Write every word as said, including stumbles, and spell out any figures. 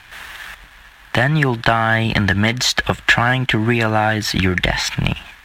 Then you'll die in the midst of trying to realize your destiny.